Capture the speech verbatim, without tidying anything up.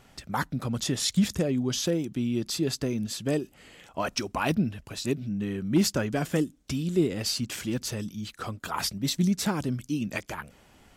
magten kommer til at skifte her i U S A ved tirsdagens valg, og at Joe Biden, præsidenten, mister i hvert fald dele af sit flertal i kongressen, hvis vi lige tager dem en af gangen.